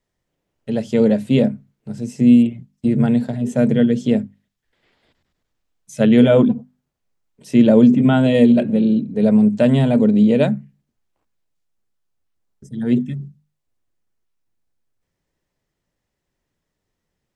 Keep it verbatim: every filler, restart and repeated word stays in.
en la geografía. No sé si, si manejas esa trilogía. Salió la, ul- sí, la última de la, del- de la montaña a la cordillera. ¿Sí la viste?